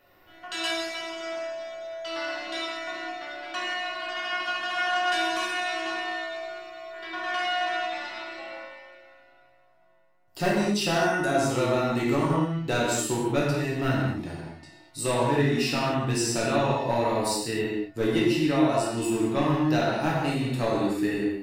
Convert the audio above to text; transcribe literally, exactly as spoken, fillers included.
تنی چند از روندگان در صحبت من بودند. ظاهر ایشان به صلاح آراسته و یکی را از بزرگان در حق این طایفه